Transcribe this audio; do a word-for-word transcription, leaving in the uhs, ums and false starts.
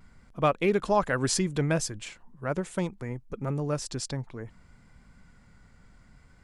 About eight o'clock I received a message, rather faintly, but nonetheless distinctly.